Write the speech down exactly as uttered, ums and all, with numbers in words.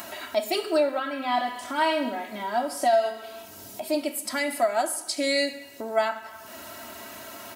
I think we're running out of time right now, so I think it's time for us to wrap